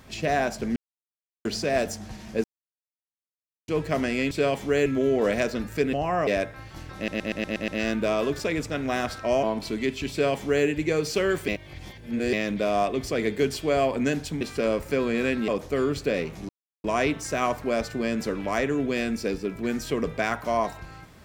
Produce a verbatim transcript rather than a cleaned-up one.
chest, a sets as still coming in. Self-read more. It hasn't finished tomorrow yet, and, and, and uh, looks like it's going to last all long. So get yourself ready to go surfing. And uh, looks like a good swell. And then to uh, fill in, and you know, Thursday, light southwest winds or lighter winds as the winds sort of back off